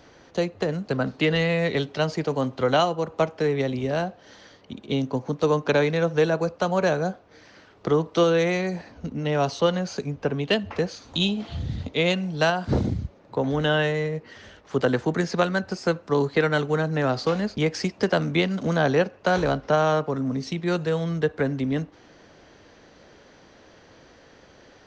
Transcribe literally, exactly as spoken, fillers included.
Chaitén, te mantiene el tránsito controlado por parte de Vialidad y en conjunto con Carabineros de la Cuesta Moraga, producto de nevazones intermitentes, y en la comuna de Futalefú principalmente se produjeron algunas nevazones y existe también una alerta levantada por el municipio de un desprendimiento